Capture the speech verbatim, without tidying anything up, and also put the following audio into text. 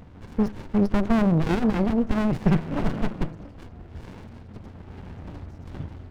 Anh sao có nghĩ này giống tôi.